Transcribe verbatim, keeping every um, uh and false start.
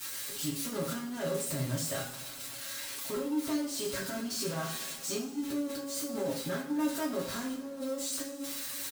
みっつの考えを伝えました。これに対し高木氏は、自民党としても何らかの対応をしたい